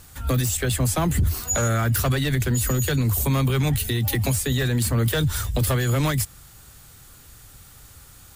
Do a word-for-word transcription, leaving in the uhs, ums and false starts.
dans des situations simples, euh, à travailler avec la mission locale. Donc Romain Brémond qui est, qui est conseiller à la mission locale, on travaille vraiment avec